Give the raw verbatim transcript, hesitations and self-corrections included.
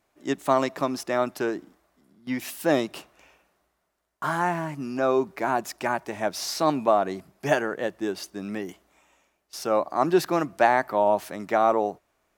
it finally comes down to you think, I know God's got to have somebody better at this than me. So I'm just going to back off, and God will